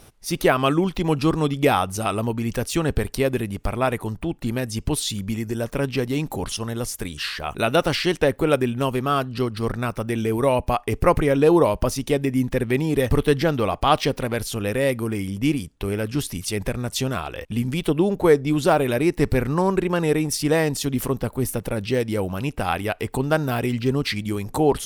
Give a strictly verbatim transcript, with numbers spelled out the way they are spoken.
Si chiama L'ultimo giorno di Gaza, la mobilitazione per chiedere di parlare con tutti i mezzi possibili della tragedia in corso nella striscia. La data scelta è quella del nove maggio, giornata dell'Europa, e proprio all'Europa si chiede di intervenire proteggendo la pace attraverso le regole, il diritto e la giustizia internazionale. L'invito dunque è di usare la rete per non rimanere in silenzio di fronte a questa tragedia umanitaria e condannare il genocidio in corso,